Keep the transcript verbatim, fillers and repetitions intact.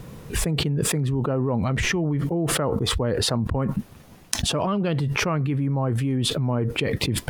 thinking that things will go wrong. I'm sure we've all felt this way at some point. So I'm going to try and give you my views and my objective